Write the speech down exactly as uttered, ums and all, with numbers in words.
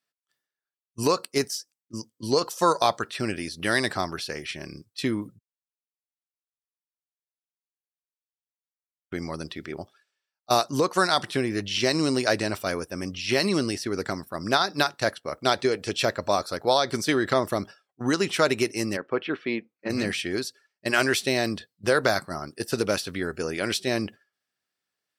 look, it's look for opportunities during a conversation to be more than two people. Uh, look for an opportunity to genuinely identify with them and genuinely see where they're coming from. Not, not textbook, not do it to check a box. Like, well, I can see where you're coming from. Really try to get in there, put your feet in mm-hmm. their shoes and understand their background to the best of your ability. Understand